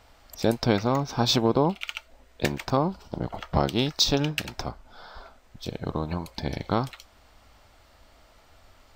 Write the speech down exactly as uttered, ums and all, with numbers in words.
센터에서 사십오 도 엔터, 그 다음에 곱하기 칠 엔터. 이제 이런 형태가